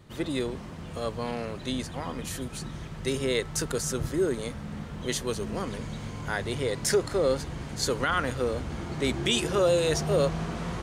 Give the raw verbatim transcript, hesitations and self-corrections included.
Video of um, these army troops, they had took a civilian, which was a woman. Uh, they had took her, surrounded her, they beat her ass up,